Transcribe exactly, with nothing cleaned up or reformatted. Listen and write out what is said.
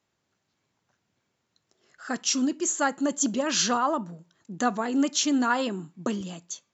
хочу написать на тебя жалобу давай начинаем блядь